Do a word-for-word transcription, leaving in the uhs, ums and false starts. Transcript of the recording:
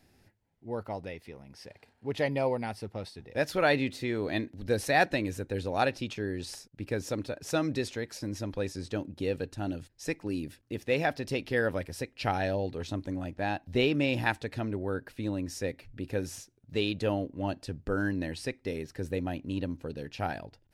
work all day feeling sick, which I know we're not supposed to do. That's what I do too. And the sad thing is that there's a lot of teachers, because some t- some districts and some places don't give a ton of sick leave. If they have to take care of like a sick child or something like that, they may have to come to work feeling sick because they don't want to burn their sick days because they might need them for their child.